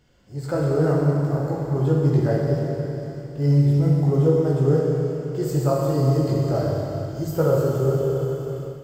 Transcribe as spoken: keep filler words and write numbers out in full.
इसका जो है हम आपको क्लोजअप भी दिखाएंगे कि इसमें क्लोजअप में जो है किस हिसाब से ये दिखता है। इस तरह से जो है